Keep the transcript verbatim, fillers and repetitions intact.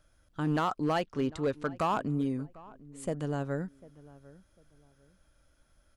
"I'm not likely to have forgotten you," said the lover.